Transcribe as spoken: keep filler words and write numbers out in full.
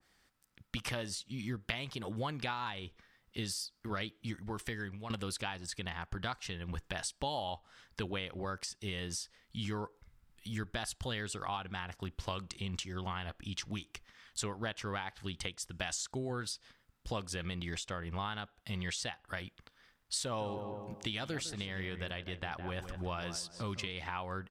because you're banking on one guy is right. You're, we're figuring one of those guys is going to have production. And with best ball, the way it works is your your best players are automatically plugged into your lineup each week. So it retroactively takes the best scores, plugs them into your starting lineup, and you're set, right? So the other scenario that I did that with was O J Howard